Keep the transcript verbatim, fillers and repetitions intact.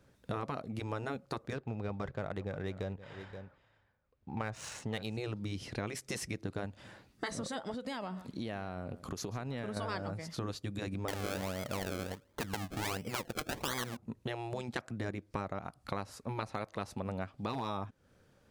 apa gimana Todd Phillips menggambarkan adegan-adegan massnya ini lebih realistis gitu kan. Mass maksudnya, maksudnya apa? Ya kerusuhannya. Kerusuhan, oke. Okay. Terus juga gimana uh, kedempuan yang muncak dari para kelas masyarakat kelas menengah bawah.